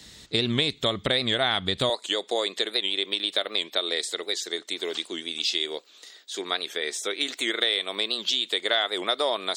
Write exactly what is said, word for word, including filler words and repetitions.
Elmetto al premio Rabe, Tokyo può intervenire militarmente all'estero, questo era il titolo di cui vi dicevo sul manifesto. Il Tirreno, meningite grave, una donna